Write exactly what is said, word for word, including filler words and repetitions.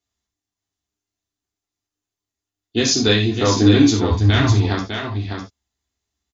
Yesterday he felt invincible. Now he has now he has